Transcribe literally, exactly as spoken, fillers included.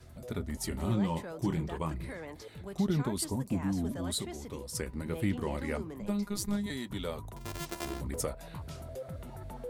Tradicionalno kurentovanje. Kurentov skok je bil v soboto, sedmega februarja. Dan kasneje je bila konica.